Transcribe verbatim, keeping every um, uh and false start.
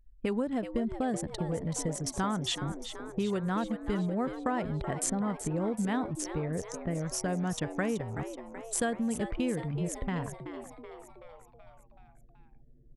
It would have been pleasant to witness his astonishment. He would not have been more frightened had some of the old mountain spirits they are so much afraid of suddenly appeared in his path.